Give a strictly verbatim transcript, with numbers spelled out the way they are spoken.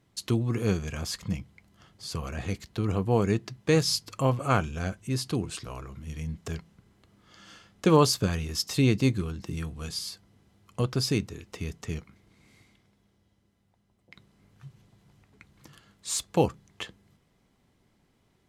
Stor överraskning. Sara Hector har varit bäst av alla i storslalom i vinter. Det var Sveriges tredje guld i O S. åtta sidor T T. Sport.